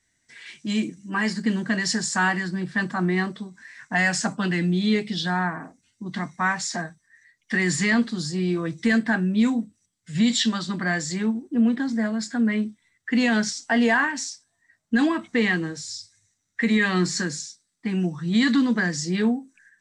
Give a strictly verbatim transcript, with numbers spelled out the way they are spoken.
e mais do que nunca necessárias no enfrentamento a essa pandemia que já ultrapassa trezentos e oitenta mil vítimas no Brasil e muitas delas também crianças. Aliás, não apenas crianças têm morrido no Brasil,